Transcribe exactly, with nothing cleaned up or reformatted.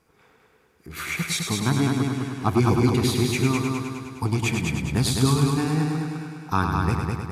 Všecko na něm a v jeho bytě svědčilo o něčem nezdolném a ne